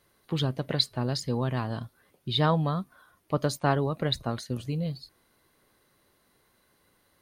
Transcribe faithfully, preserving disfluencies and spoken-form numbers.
posat a prestar la seua arada, i Jaume pot estar-ho a prestar els seus diners.